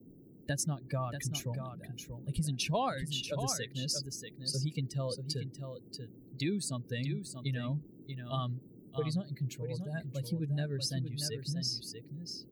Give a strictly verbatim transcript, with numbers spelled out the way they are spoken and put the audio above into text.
That's not God That's controlling not God that. Controlling like he's in charge, he's in charge of, the sickness, of the sickness, so he can tell so it to he can tell it to do something, do something, you know, you know. Um, but um, he's not in control of that. Like he would never like send you sickness. Send you sickness.